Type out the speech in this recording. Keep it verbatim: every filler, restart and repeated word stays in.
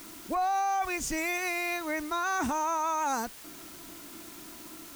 War is here in my heart.